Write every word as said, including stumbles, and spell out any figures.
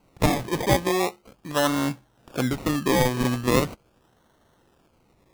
Es ist ja so, wenn ein bisschen der